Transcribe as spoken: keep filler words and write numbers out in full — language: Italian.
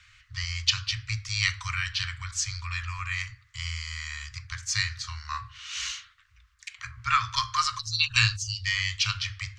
di ChatGPT e correggere quel singolo errore eh, di per sé, insomma. Però co- cosa, cosa ne pensi di ChatGPT?